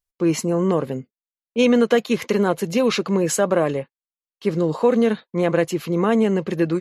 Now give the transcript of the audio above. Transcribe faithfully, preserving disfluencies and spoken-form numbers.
— пояснил Норвин. «Именно таких тринадцать девушек мы и собрали», — кивнул Хорнер, не обратив внимания на предыдущую